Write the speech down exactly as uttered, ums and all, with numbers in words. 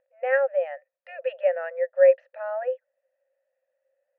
Now then, do begin on your grapes, Polly.